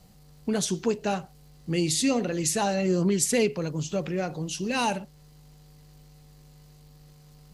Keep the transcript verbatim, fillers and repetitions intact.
una supuesta medición realizada en el año dos mil seis por la consultora privada Consular.